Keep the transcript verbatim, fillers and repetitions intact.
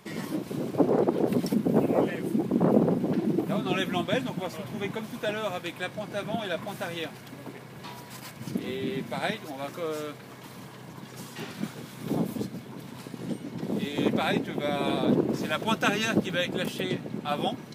On enlève. Là on enlève l'embelle, donc on va se retrouver comme tout à l'heure avec la pointe avant et la pointe arrière. Et pareil, on va et pareil, tu vas, c'est la pointe arrière qui va être lâchée avant.